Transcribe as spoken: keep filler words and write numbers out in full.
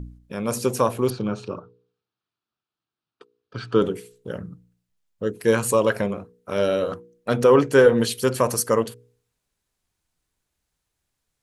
يعني الناس تدفع فلوس وناس لا. تختلف يعني. اوكي هسألك انا آه، انت قلت مش بتدفع تذكرته.